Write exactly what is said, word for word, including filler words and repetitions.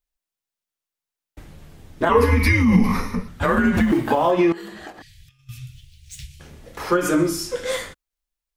Now we're gonna do, now we're gonna do volume prisms.